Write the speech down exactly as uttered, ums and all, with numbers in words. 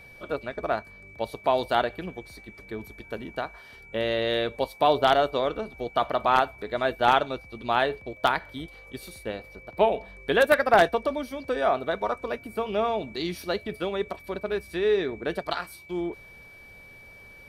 né, galera? Posso pausar aqui, não vou conseguir porque eu uso Pitali, tá? É, posso pausar as hordas, voltar pra base, pegar mais armas e tudo mais, voltar aqui e sucesso, tá bom? Beleza, galera? Então tamo junto aí, ó. Não vai embora com o likezão, não. Deixa o likezão aí pra fortalecer. Um grande abraço.